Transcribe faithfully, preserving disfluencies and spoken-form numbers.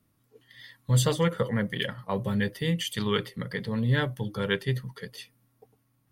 მოსაზღვრე ქვეყნებია: ალბანეთი, ჩრდილოეთი მაკედონია, ბულგარეთი, თურქეთი.